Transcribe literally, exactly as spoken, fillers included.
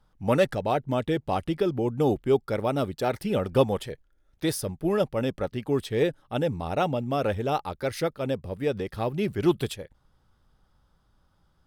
મને કબાટ માટે પાર્ટિકલ બોર્ડનો ઉપયોગ કરવાના વિચારથી અણગમો છે. તે સંપૂર્ણપણે પ્રતિકૂળ છે અને મારા મનમાં રહેલા આકર્ષક અને ભવ્ય દેખાવની વિરુદ્ધ છે.